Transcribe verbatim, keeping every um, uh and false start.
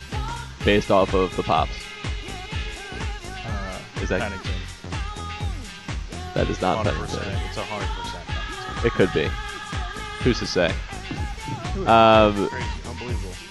based off of the pops. Uh, is that Pennington? That is not Pennington. It's a hundred percent Pennington. It could be. Who's to say? Um, Unbelievable.